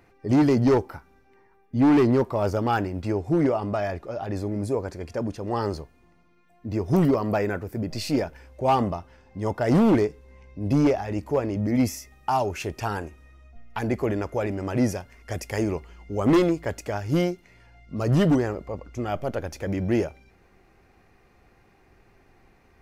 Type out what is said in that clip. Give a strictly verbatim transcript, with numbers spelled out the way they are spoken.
lile joka, yule nyoka wa zamani ndio huyo ambaye alizungumziwa katika kitabu cha Mwanzo. Ndio huyo ambaye inatuthibitishia kwamba nyoka yule ndiye alikuwa ni Ibilisi au Shetani. Andiko linakuwa limemaliza katika hilo. Uamini katika hii majibu tunayapata katika Biblia.